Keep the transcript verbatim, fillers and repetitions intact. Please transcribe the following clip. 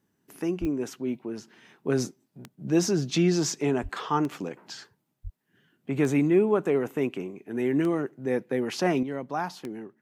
thinking this week was, was this is Jesus in a conflict. Because he knew what they were thinking, and they knew that they were saying, you're a blasphemer.